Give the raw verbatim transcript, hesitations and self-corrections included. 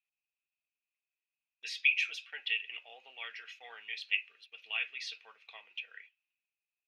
The speech was printed in all the larger foreign newspapers with lively supportive commentary.